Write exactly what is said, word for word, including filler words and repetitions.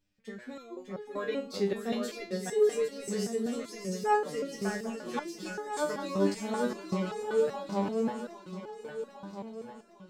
According to the French witnesses,